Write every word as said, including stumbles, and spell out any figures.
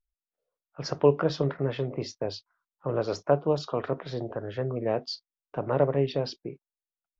Els sepulcres són renaixentistes, amb les estàtues que els representen agenolats, de marbre i jaspi.